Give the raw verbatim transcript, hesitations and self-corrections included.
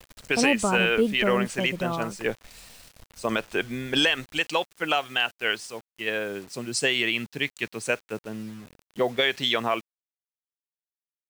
Precis, fyraåringseliten känns ju som ett lämpligt lopp för Love Matters. Och eh, som du säger, intrycket och sättet, den joggar ju tio och en halv